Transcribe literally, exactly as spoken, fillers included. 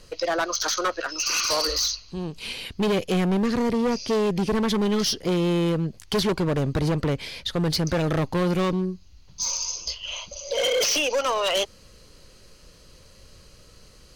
per a la nostra zona, per als nostres pobles. Mm. Mire, eh, a mi m'agradaria que diguera més o menys eh, què és el que veurem. Per exemple, es comencem per al rocòdrom. Eh, sí, bueno... Eh...